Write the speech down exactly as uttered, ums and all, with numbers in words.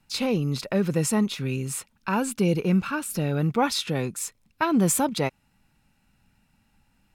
changed over the centuries, as did impasto and brushstrokes, and the subject